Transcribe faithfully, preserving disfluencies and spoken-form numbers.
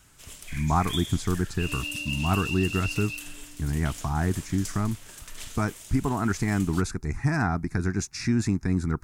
moderately conservative or moderately aggressive. You know, you have five to choose from. But people don't understand the risk that they have because they're just choosing things in their